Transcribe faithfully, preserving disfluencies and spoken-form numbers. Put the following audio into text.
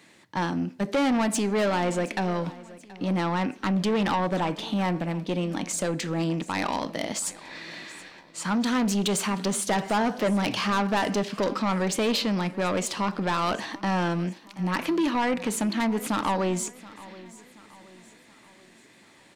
Um, but then once you realize, like, oh, you know, I'm I'm doing all that I can, but I'm getting, like, so drained by all this. Sometimes you just have to step up and, like, have that difficult conversation like we always talk about. Um, and that can be hard because sometimes it's not always